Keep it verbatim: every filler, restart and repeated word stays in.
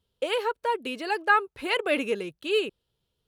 एहि हप्ता डीजलक दाम फेर बढ़ि गेलैक की?